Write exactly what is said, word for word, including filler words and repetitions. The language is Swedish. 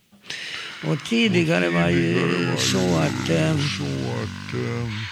Och tidigare var ju så att, så att